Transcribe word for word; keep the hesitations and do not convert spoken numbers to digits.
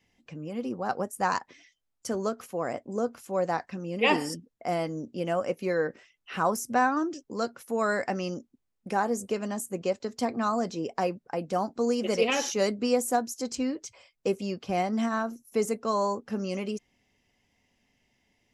community. What, what's that? To look for it, look for that community. Yes. And, you know, if you're housebound, look for, I mean, God has given us the gift of technology. I, I don't believe yes, that it has. should be a substitute if you can have physical community